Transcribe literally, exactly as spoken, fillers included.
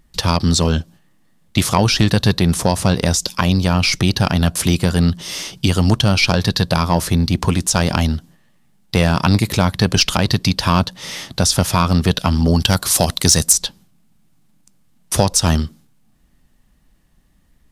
haben soll. Die Frau schilderte den Vorfall erst ein Jahr später einer Pflegerin. Ihre Mutter schaltete daraufhin die Polizei ein. Der Angeklagte bestreitet die Tat. Das Verfahren wird am Montag fortgesetzt. Pforzheim.